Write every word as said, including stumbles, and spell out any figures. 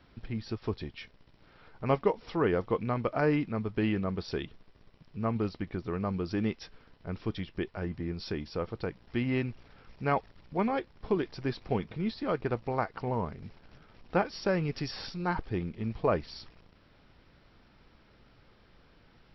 piece of footage. And I've got three. I've got number A, number B, and number C. Numbers because there are numbers in it, and footage bit A, B, and C. So if I take B in, now when I pull it to this point, can you see I get a black line? That's saying it is snapping in place.